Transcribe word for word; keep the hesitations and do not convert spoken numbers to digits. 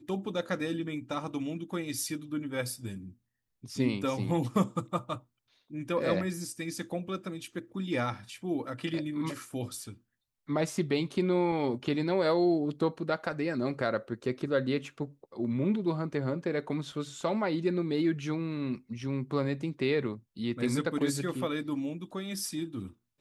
topo da cadeia alimentar do mundo conhecido do universo dele. Sim, Então, sim. então é uma É, existência completamente peculiar, tipo, aquele é, nível de ma- força. mas se bem que, no, que ele não é o, o topo da cadeia, não, cara, porque aquilo ali é tipo, o mundo do Hunter x Hunter é como se fosse só uma ilha no meio de um, de um planeta inteiro, e tem Mas é muita por isso coisa que eu que. falei do mundo conhecido.